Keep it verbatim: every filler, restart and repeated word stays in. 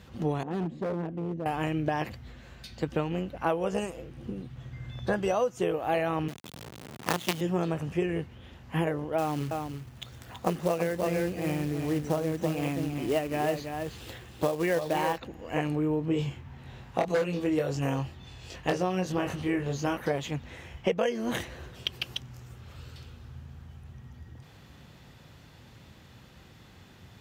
Boy, I'm so happy that I'm back to filming. I wasn't gonna be able to. I um actually just went on my computer. I had to um, um unplug everything and replug everything, and yeah, guys. But we are back, and we will be uploading videos now, as long as my computer does not crash again. Hey, buddy, look.